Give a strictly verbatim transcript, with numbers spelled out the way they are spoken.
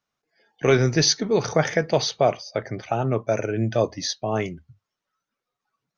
Roedd yn ddisgybl chweched dosbarth ac yn rhan o bererindod i Sbaen.